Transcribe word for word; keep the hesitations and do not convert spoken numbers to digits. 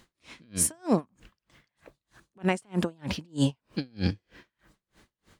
ซึ่งวันไนท์สแตนด์ตัวอย่างที่ดี